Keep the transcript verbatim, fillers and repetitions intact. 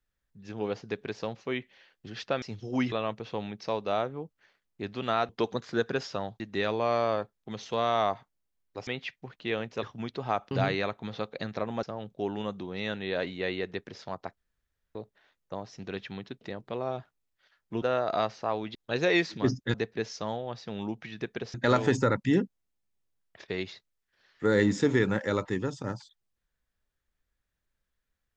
desenvolver essa depressão foi justamente assim, ruim. Ela era uma pessoa muito saudável e do nada tô contra essa depressão. E dela começou a somente porque antes ela foi muito rápida. Aí Uhum. ela começou a entrar numa depressão, coluna doendo e aí, aí a depressão atacou. Então, assim, durante muito tempo ela luta a saúde. Mas é isso, mano. Depressão, assim, um loop de depressão que Ela fez eu terapia? fez. Aí você vê, né? Ela teve acesso.